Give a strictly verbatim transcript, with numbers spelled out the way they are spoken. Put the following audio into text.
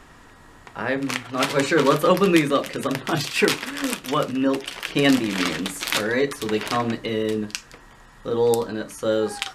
I'm not quite sure. Let's open these up because I'm not sure what milk candy means. Alright, so they come in little, and it says